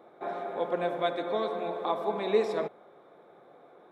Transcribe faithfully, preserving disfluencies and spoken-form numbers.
Ο πνευματικός μου, αφού μιλήσαμε,